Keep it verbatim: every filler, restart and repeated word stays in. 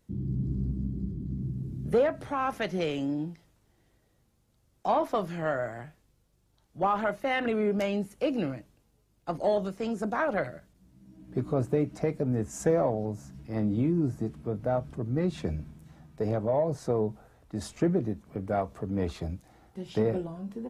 They're profiting off of her while her family remains ignorant of all the things about her. Because they've taken the cells and used it without permission. They have also distributed without permission. Does she they, belong to the